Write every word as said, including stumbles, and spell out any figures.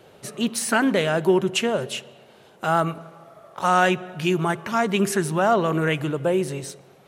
Each Sunday I go to church. Um, I give my tithings as well on a regular basis.